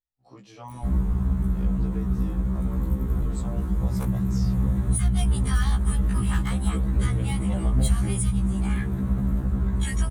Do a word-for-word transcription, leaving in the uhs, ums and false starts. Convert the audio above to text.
Beaucoup de gens, et on devait être à moins de deux cents ou trois cents participants. 삼백 미터 앞 본 고향 안양, 방면으로 좌회전입니다.